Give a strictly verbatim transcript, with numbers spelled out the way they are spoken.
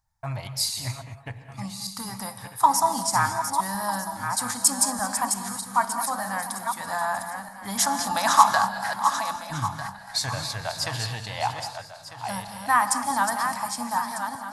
没气了。嗯，对对对，放松一下，觉得就是静静的看着一幅画，就坐在那儿，就觉得人生挺美好的，很美好的。是的，是的，确实是这样。嗯，那今天聊得挺开心的。